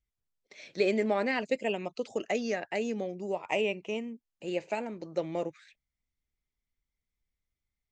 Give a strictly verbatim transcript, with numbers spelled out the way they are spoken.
لإن المعاناة على فكرة لمّا بتدخل أي أي موضوع أيًا كان، هي فعلًا بتدمّره.